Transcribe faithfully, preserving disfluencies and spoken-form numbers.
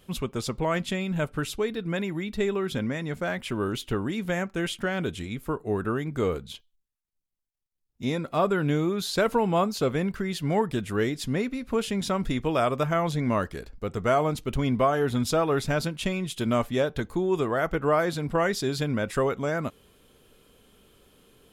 with the supply chain have persuaded many retailers and manufacturers to revamp their strategy for ordering goods. In other news, several months of increased mortgage rates may be pushing some people out of the housing market, but the balance between buyers and sellers hasn't changed enough yet to cool the rapid rise in prices in Metro Atlanta.